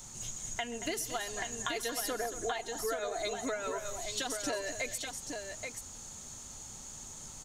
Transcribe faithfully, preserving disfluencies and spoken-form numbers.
And this one, and this I just one, sort of let grow, grow and grow, and just grow, to, just to.